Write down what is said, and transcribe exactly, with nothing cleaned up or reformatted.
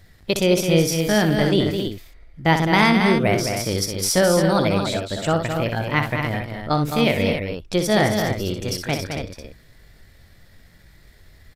It is his firm belief that a man who rests his sole knowledge of the geography of Africa on theory deserves to be discredited.